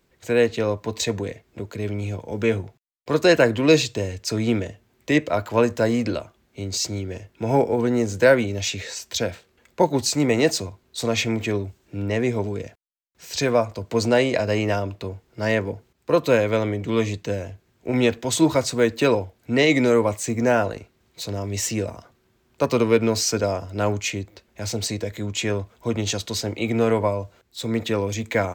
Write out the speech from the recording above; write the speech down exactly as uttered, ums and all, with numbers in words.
které tělo potřebuje do krevního oběhu. Proto je tak důležité, co jíme. Typ a kvalita jídla, jenž sníme, mohou ovlivnit zdraví našich střev. Pokud sníme něco, co našemu tělu nevyhovuje, střeva to poznají a dají nám to najevo. Proto je velmi důležité umět poslouchat své tělo, neignorovat signály, co nám vysílá. Tato dovednost se dá naučit, já jsem si ji taky učil, hodně často jsem ignoroval, co mi tělo říká.